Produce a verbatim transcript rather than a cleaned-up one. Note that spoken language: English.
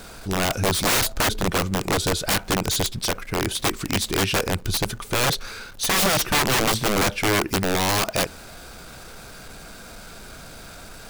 His last post in government was as Acting Assistant Secretary of State for East Asia and Pacific Affairs. Susan is currently a visiting lecturer in law at